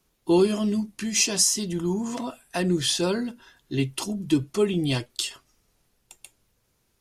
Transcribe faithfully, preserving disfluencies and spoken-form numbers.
Aurions-nous pu chasser du Louvre, à nous seuls, les troupes de Polignac?